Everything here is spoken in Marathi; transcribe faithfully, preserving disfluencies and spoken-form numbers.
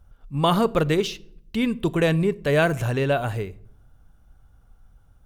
माह प्रदेश तीन तुकड्यांनी तयार झालेला आहे.